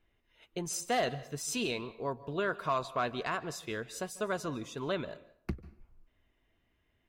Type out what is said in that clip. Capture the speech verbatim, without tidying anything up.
Instead, the seeing, or blur caused by the atmosphere, sets the resolution limit.